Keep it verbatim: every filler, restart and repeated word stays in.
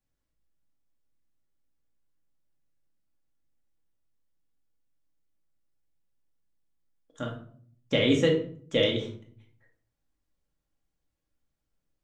Hả? Chị sẽ chị